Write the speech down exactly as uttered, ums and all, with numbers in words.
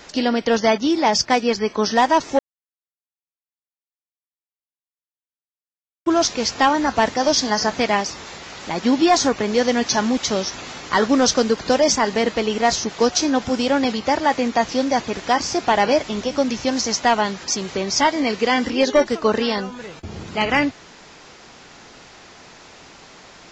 Kilómetros de allí, las calles de Coslada fueron que estaban aparcados en las aceras. La lluvia sorprendió de noche a muchos. Algunos conductores, al ver peligrar su coche, no pudieron evitar la tentación de acercarse para ver en qué condiciones estaban, sin pensar en el gran riesgo que corrían. La gran